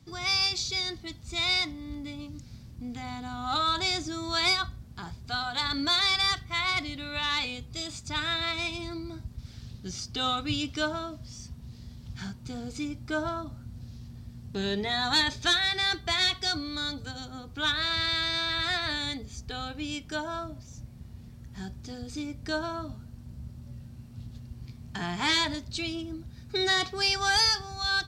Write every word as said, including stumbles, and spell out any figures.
Pretending that all is well, I thought I might have had it right this time. The story goes, how does it go? But now I find I'm back among the blind. The story goes, how does it go? I had a dream that we were walking